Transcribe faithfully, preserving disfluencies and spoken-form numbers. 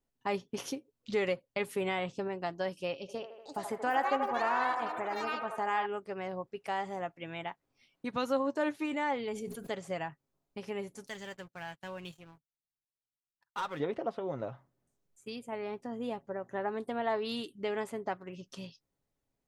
Ay, es que lloré. El final es que me encantó. Es que, es que pasé toda la temporada esperando que pasara algo que me dejó picada desde la primera. Y pasó justo al final y necesito tercera. Es que necesito tercera temporada. Está buenísimo. Ah, pero ya viste la segunda. Sí, salió en estos días, pero claramente me la vi de una sentada porque es que